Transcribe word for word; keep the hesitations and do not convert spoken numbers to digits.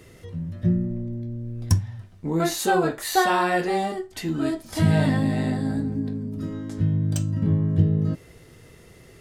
We're so excited to attend.